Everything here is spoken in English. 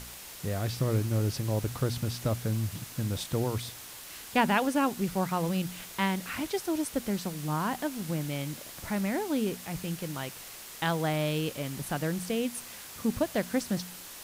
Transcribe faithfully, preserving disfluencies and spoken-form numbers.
Yeah, I started noticing all the Christmas stuff in, in the stores. Yeah, that was out before Halloween. And I just noticed that there's a lot of women, primarily, I think, in like L A and the southern states, who put their Christmas